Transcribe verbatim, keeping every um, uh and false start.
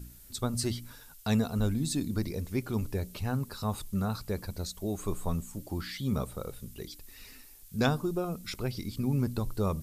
zwanzig eine Analyse über die Entwicklung der Kernkraft nach der Katastrophe von Fukushima veröffentlicht. Darüber spreche ich nun mit Doktor